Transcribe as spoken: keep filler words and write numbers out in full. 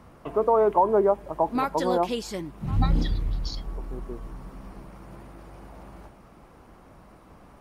Có tôi có người chưa? À, có, Mark có người location. Mark the location. Okay, okay.